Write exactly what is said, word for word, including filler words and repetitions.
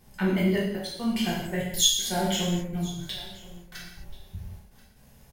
Am Ende der Zungenscheibe, welches Schicksal Joey noch hat.